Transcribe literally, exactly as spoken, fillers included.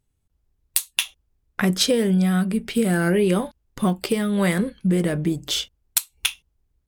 Acel nyanga ki pyera aryo, pok ki angwen bedo abic.